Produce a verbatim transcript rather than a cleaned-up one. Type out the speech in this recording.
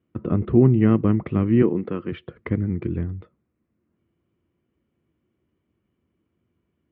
Hat Antonia beim Klavierunterricht kennengelernt.